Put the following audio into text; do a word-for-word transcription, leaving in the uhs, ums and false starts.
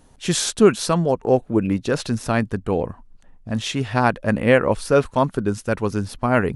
She stood somewhat awkwardly just inside the door, and she had an air of self-confidence that was inspiring.